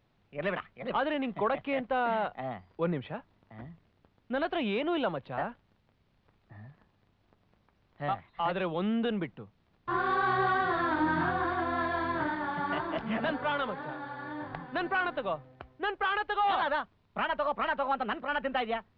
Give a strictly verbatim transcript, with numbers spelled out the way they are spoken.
ಆದ್ರೆ ನಿಂಗೆ ಕೊಡಕ್ಕೆ ಅಂತ ಒಂದ್ ನಿಮಿಷ ನನ್ನ ಹತ್ರ ಏನೂ ಇಲ್ಲ ಮಚ್ಚ. ಆದ್ರೆ ಒಂದನ್ ಬಿಟ್ಟು ನನ್ ಪ್ರಾಣ ಮಚ್ಚ, ನನ್ ಪ್ರಾಣ ತಗೋ, ನನ್ ಪ್ರಾಣ ತಗೋ. ಪ್ರಾಣ ತಗೋ ಪ್ರಾಣ ತಗೋ ಅಂತ ನನ್ ಪ್ರಾಣ ತಿಂತ ಇದ್ಯಾ?